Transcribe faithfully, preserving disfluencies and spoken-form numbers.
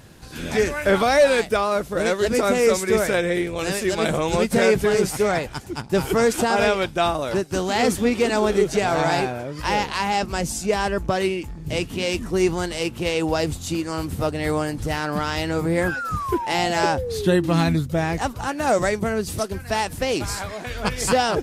Dude, if I had a dollar for every time somebody said, "Hey, you want to see my homo tattoo?" Let me tell you a funny story. The first time I'd have a dollar. The, the last weekend I went to jail, right? I, I have my Seattle buddy, a k a. Cleveland, a k a wife's cheating on him, fucking everyone in town, Ryan over here. And uh, straight behind his back. I, I know, right in front of his fucking fat face. So